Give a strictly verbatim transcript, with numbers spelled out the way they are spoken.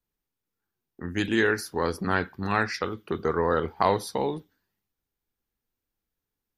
Villiers was Knight Marshal to the royal household.